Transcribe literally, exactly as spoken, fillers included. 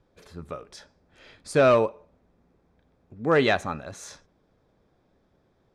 to vote. So we're a yes on this.